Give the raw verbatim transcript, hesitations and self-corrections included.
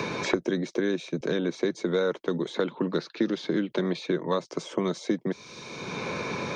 registreerisid L seitse veoauto, sealhulgas kiiruse ületamise vastas suunas sõitmist.